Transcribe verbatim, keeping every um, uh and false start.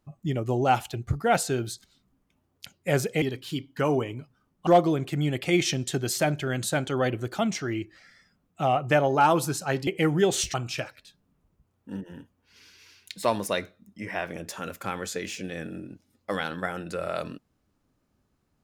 you know, the left and progressives as a to keep going, struggle in communication to the center and center right of the country uh, that allows this idea a real unchecked. Mm-hmm. It's almost like you're having a ton of conversation in around around um,